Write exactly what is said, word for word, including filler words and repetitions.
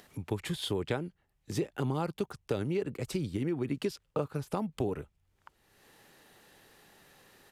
بہٕ چھس سونچان ز عمارتک تعمیر گژھِ ییمہِ ؤریہ کس ٲخرس تام پوٗرٕ۔